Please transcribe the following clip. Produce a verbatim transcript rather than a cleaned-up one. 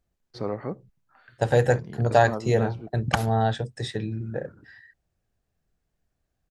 بصراحة. انت فايتك يعني متعة بسمع كتيرة، الناس بت... انت ما شفتش ال...